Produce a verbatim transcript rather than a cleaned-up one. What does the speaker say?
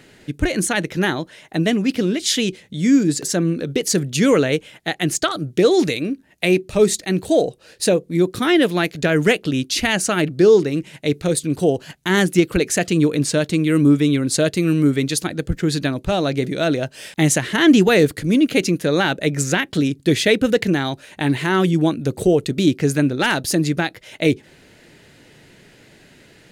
You put it inside the canal, and then we can literally use some bits of Duralay and start building a post and core. So you're kind of like directly chairside building a post and core as the acrylic setting. You're inserting, you're removing, you're inserting, removing, just like the protrusive dental pearl I gave you earlier. And it's a handy way of communicating to the lab exactly the shape of the canal and how you want the core to be, because then the lab sends you back a